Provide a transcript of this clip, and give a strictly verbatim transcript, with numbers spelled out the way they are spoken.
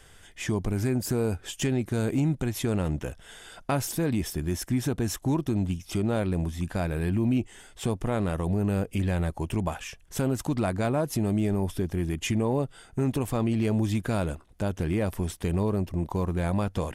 și o prezență scenică impresionantă. Astfel este descrisă pe scurt în dicționarele muzicale ale lumii soprana română Ileana Cotrubaș. S-a născut la Galați în o mie nouă sute treizeci și nouă într-o familie muzicală. Tatăl ei a fost tenor într-un cor de amatori.